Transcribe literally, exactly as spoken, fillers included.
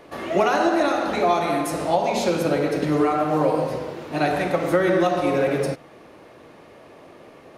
When I look at the audience and all these shows that I get to do around the world, and I think I'm very lucky that I get to